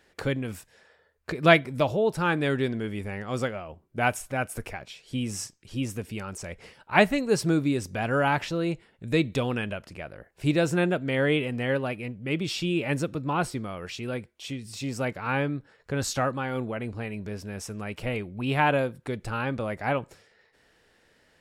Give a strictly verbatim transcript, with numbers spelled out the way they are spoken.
couldn't have, like the whole time they were doing the movie thing, I was like, oh, that's that's the catch. He's he's the fiance. I think this movie is better actually if they don't end up together. If he doesn't end up married and they're like, and maybe she ends up with Massimo, or she like she she's like, I'm gonna start my own wedding planning business, and like, hey, we had a good time, but like I don't.